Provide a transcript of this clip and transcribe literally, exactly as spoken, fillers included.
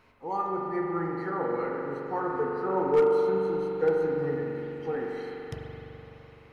Along with neighboring Carrollwood, it is part of the Carrollwood census-designated place.